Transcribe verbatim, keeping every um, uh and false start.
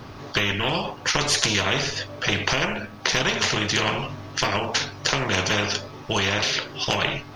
Beno, Trotsgiaeth, Peipen, Cerrig Llwydion, Fawt, Tangnefedd, Wyell, Hoe.